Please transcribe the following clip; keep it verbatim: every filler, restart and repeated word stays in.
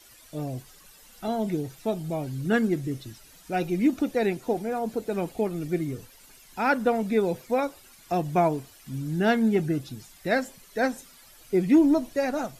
Uh, I don't give a fuck about none of your bitches. Like, if you put that in court, maybe I don't put that on court in the video. I don't give a fuck about none of your bitches. That's, that's, if you look that up,